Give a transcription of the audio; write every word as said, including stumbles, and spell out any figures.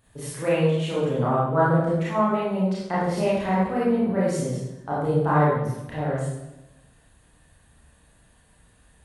The strange children are one of the charming and at the same time poignant races of the environs of Paris.